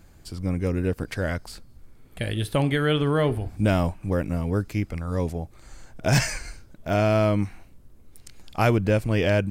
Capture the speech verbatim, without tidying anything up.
This is going to go to different tracks. Okay, just don't get rid of the Roval. No, we're no, we're keeping the Roval. um, I would definitely add